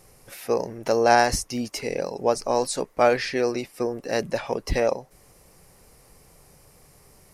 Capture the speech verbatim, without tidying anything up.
The film "The Last Detail" was also partially filmed at the hotel.